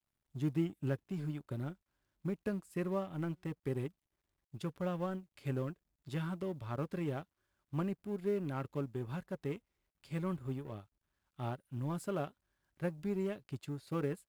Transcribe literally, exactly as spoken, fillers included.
ᱡᱩᱫᱤ ᱞᱟᱹᱠᱛᱤ ᱦᱩᱭᱩᱜ ᱠᱟᱱᱟ, ᱢᱤᱫᱴᱟᱝ ᱥᱮᱨᱣᱟ ᱟᱱᱟᱜ ᱛᱮ ᱯᱮᱨᱮᱡ ᱡᱚᱯᱲᱟᱣᱟᱱ ᱠᱷᱮᱞᱳᱰ ᱡᱟᱦᱟᱸ ᱫᱚ ᱵᱷᱟᱨᱚᱛ ᱨᱮᱭᱟᱜ ᱢᱚᱱᱤᱯᱩᱨ ᱨᱮ ᱱᱟᱲᱠᱳᱞ ᱵᱮᱣᱦᱟᱨ ᱠᱟᱛᱮ ᱠᱷᱮᱞᱳᱰ ᱦᱩᱭᱩᱜᱼᱟ ᱟᱨ ᱱᱚᱣᱟ ᱥᱟᱞᱟᱜ ᱨᱟᱜᱽᱵᱤ ᱨᱮᱭᱟᱜ ᱠᱤᱪᱷᱩ ᱥᱚᱨᱮᱥ